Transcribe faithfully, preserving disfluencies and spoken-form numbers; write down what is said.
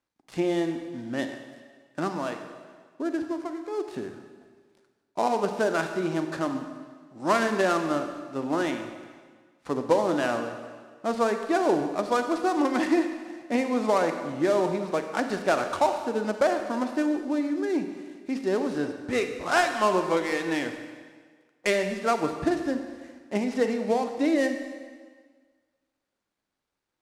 ten minutes. And I'm like, where'd this motherfucker go to? All of a sudden, I see him come running down the, the lane for the bowling alley. I was like, yo, I was like, what's up, my man? And he was like, yo, he was like, I just got accosted in the bathroom. I said, what, what do you mean? He said, it was this big black motherfucker in there. And he said, I was pissing. And he said he walked in,